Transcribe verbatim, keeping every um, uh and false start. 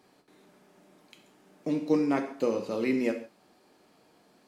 Un connector de línia